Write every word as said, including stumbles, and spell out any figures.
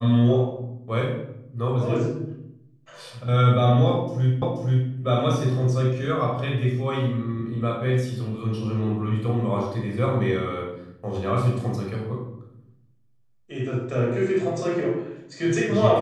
Moi, ouais, non, Ouais, vas-y. vas-y. Euh, bah moi, plus, plus, bah moi c'est trente-cinq heures. Après, des fois, ils, m- ils m'appellent s'ils ont besoin de changer mon emploi du temps, de me rajouter des heures, mais euh, en général, c'est du trente-cinq heures, quoi. Et t'as t'as que fait trente-cinq heures. Parce que tu sais que J'ai moi,